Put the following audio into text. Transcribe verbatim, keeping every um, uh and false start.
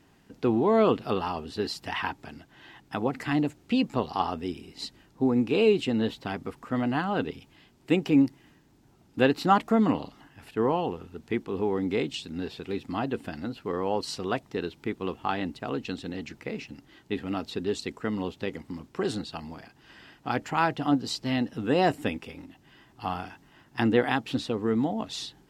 The world allows this to happen. And what kind of people are these who engage in this type of criminality, thinking that it's not criminal? After all, the people who were engaged in this, at least my defendants, were all selected as people of high intelligence and education. These were not sadistic criminals taken from a prison somewhere. I tried to understand their thinking uh, and their absence of remorse.